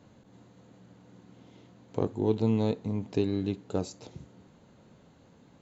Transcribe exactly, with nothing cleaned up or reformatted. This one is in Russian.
погода на интелликаст